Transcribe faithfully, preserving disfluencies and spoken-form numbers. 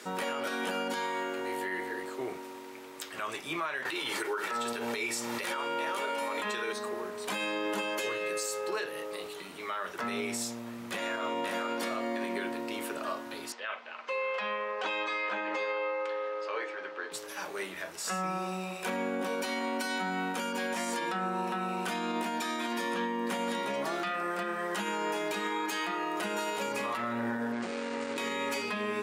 down a note. It can be very, very cool. And on the E minor D, you could work it as just a bass down, down on each of those chords. Or you could split it, and you could do E minor with a bass, down, down, up, and then go to the D for the up, bass, down, down. So all the way through the bridge. That way you'd have the C,